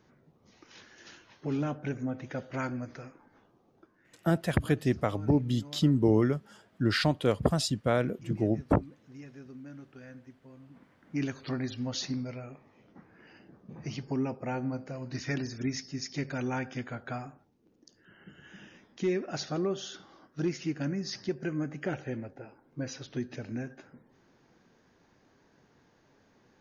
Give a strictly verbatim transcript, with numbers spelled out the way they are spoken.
Interprété par Bobby Kimball, le chanteur principal du groupe. Ηλεκτρονισμός σήμερα έχει πολλά πράγματα, ότι θέλεις βρίσκεις και καλά και κακά και ασφαλώς βρίσκει κανείς και πνευματικά θέματα μέσα στο ίντερνετ.